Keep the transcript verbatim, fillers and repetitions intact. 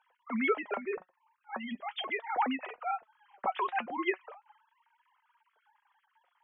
이상해. 아니, 저게 상황이 될까? 아, 저 잘 모르겠어.